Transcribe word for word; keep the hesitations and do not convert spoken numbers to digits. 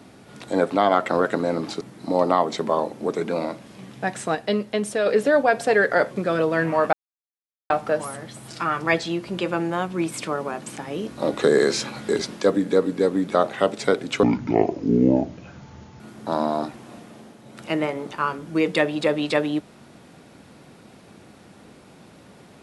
And if not, I can recommend them to more knowledge about what they're doing. Excellent. And and so is there a website or, or can go to learn more about, about this? Of course. Um, Reggie, you can give them the Restore website. Okay, it's, it's w w w dot habitat detroit dot org. Uh, and then um, we have w w w